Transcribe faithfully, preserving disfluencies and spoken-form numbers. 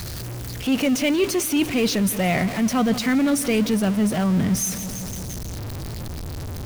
He continued to see patients there until the terminal stages of his illness.